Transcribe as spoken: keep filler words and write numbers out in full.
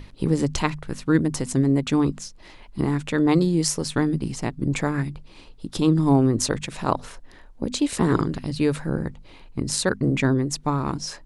He was attacked with rheumatism in the joints, and after many useless remedies had been tried, he came home in search of health, which he found, as you have heard, in certain German spas.